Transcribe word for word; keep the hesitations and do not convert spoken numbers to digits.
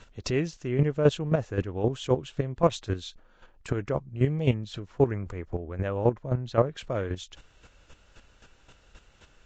It is the universal method of all sorts of impostors to adopt new means of fooling people when their old ones are exposed.